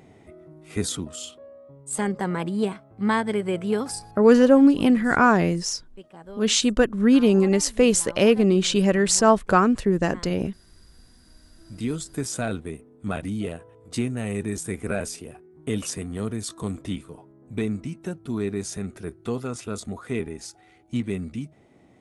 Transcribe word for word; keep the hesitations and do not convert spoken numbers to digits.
Jesús. Santa María, Madre de Dios. Or was it only in her eyes? Was she but reading in his face the agony she had herself gone through that day? Dios te salve, María, llena eres de gracia, el Señor es contigo. Bendita tú eres entre todas las mujeres, y bendito